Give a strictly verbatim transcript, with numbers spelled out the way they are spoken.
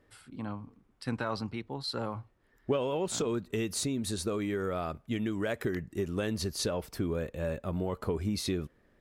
you know, ten thousand people. So, well, also, uh, it seems as though your uh, your new record, it lends itself to a, a, a more cohesive